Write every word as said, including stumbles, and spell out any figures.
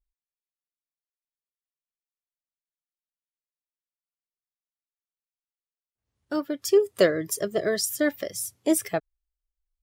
Over two-thirds of the Earth's surface is covered.